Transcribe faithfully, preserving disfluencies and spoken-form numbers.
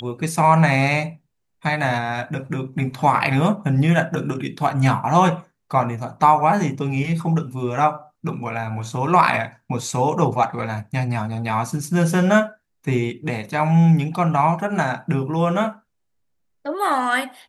vừa cái son nè, hay là đựng được điện thoại nữa, hình như là đựng được điện thoại nhỏ thôi, còn điện thoại to quá thì tôi nghĩ không đựng vừa đâu. Đựng gọi là một số loại, một số đồ vật gọi là nhỏ nhỏ nhỏ nhỏ xinh xinh xinh á, thì để trong những con đó rất là được luôn á. Đúng rồi,